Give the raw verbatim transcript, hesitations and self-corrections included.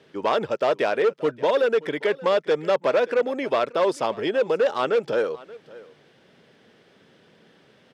યુવાન હતા ત્યારે ફૂટબોલ અને ક્રિકેટમાં તેમના પરાક્રમોની વાર્તાઓ સાંભળીને મને આનંદ થયો.